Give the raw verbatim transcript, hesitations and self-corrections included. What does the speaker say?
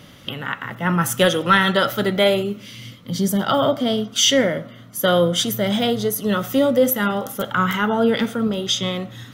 and I, I got my schedule lined up for the day. And she's like, oh, okay, sure. So she said, hey, just, you know, fill this out. So I'll have all your information.